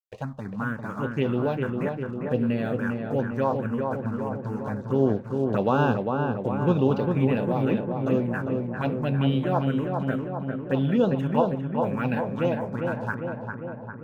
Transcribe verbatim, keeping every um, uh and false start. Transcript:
ช่างเต็มมากครับโอเครู้ว่ารู้ว่าเป็นแนวแบบพวกยอดมนุษย์กับมนุษย์ตรงกันสู้แต่ว่าผมเพิ่งรู้จากพี่เนี่ยแหละว่าเฮ้ยเออมันมันมียอดมนุษย์แบบเป็นเรื่องเฉพาะของมันอ่ะแยกออกไปต่างหาก